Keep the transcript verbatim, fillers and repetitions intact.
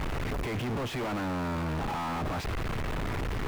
qué equipos iban a, a pasar.